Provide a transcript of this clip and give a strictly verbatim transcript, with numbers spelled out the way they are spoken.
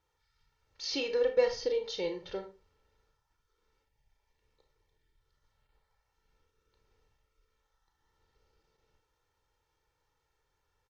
Sì, dovrebbe essere in centro.